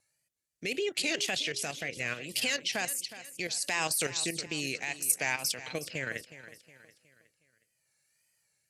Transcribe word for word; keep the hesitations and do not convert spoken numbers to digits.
Maybe you can't trust yourself right now. You can't trust your spouse or soon-to-be ex-spouse or co-parent.